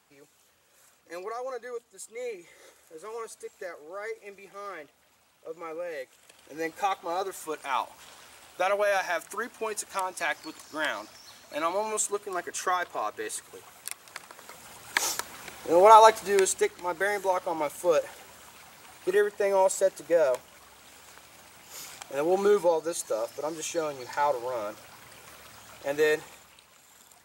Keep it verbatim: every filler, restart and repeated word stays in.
you. And what I want to do with this knee is I want to stick that right in behind of my leg and then cock my other foot out. That way I have three points of contact with the ground. And I'm almost looking like a tripod basically. And what I like to do is stick my bearing block on my foot, get everything all set to go. And we'll move all this stuff, but I'm just showing you how to run. And then